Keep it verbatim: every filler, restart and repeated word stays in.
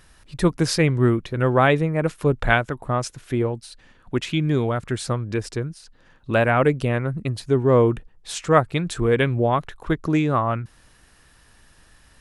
He took the same route, and arriving at a footpath across the fields, which he knew after some distance, led out again into the road, struck into it, and walked quickly on.